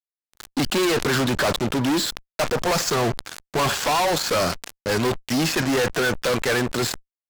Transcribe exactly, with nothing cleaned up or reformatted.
E quem é prejudicado com tudo isso é a população, com a falsa é, notícia de estão querendo trans,